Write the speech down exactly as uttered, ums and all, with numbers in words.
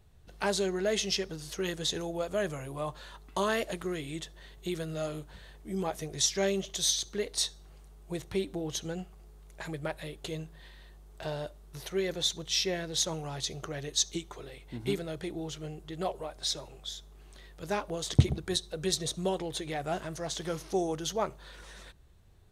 As a relationship of the three of us, it all worked very, very well. I agreed, even though you might think this strange, to split with Pete Waterman and with Matt Aitken. Uh, the three of us would share the songwriting credits equally, mm-hmm. even though Pete Waterman did not write the songs. But that was to keep the bus the business model together and for us to go forward as one.